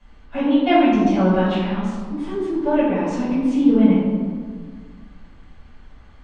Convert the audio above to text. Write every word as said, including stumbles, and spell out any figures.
Write me every detail about your house and send some photographs so I can see you in it.